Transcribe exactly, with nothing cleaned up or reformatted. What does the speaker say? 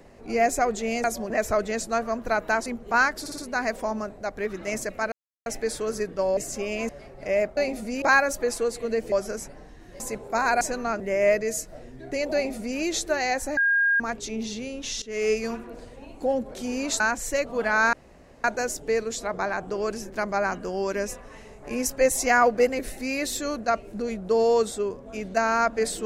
E essa audiência, nessa audiência nós vamos tratar os impactos da reforma da Previdência para as pessoas idosas, é, para as pessoas com deficiências, para as mulheres, tendo em vista essa reforma atingir em cheio conquistas asseguradas pelos trabalhadores e trabalhadoras, em especial o benefício da, do idoso e da pessoa